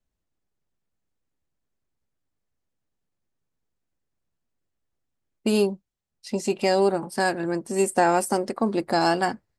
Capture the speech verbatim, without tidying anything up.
Sí, sí, sí, qué duro. O sea, realmente sí está bastante complicada la,